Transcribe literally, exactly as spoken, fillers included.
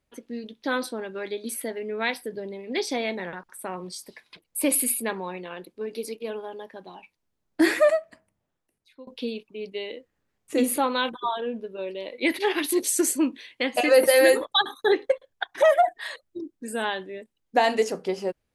artık büyüdükten sonra böyle lise ve üniversite dönemimde şeye merak salmıştık. Sessiz sinema oynardık böyle gece yarılarına kadar. Çok keyifliydi. Ses. İnsanlar bağırırdı böyle. Yeter artık susun. Ya Evet sessiz evet. sinema güzeldi. Ben de çok yaşadım.